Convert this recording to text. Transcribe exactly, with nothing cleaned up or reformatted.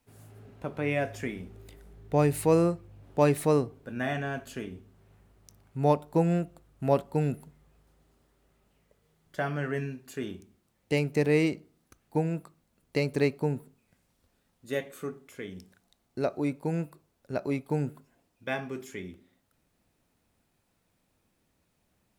papaya tree, poiful, poiful, banana tree, motkung, motkung, tamarind tree, tengterei kung, tengterei kung, jackfruit tree, laui kung, laui kung, bamboo tree,